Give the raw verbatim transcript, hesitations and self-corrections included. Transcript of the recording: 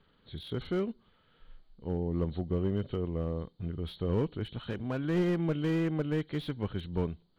בתי ספר, או למבוגרים יותר לאוניברסיטאות, ויש לכם מלא מלא מלא כסף בחשבון.